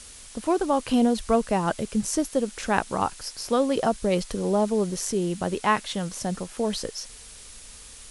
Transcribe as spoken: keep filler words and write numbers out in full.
Before the volcanoes broke out, it consisted of trap rocks, slowly upraised to the level of the sea by the action of the central forces.